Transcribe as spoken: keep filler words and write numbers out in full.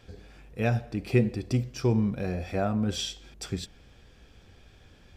er det kendte diktum af Hermes Trismegistus.